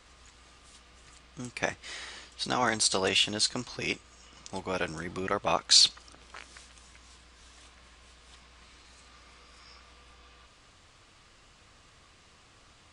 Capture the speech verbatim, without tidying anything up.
Okay, so now our installation is complete. We'll go ahead and reboot our box.